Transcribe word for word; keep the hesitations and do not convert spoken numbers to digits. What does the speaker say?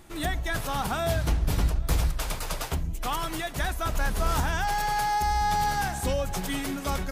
ये कैसा है काम, ये जैसा तैसा है, सोच भी